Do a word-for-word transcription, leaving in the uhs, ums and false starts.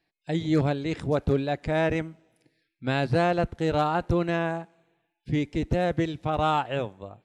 أيها الإخوة الأكارم، ما زالت قراءتنا في كتاب الفرائض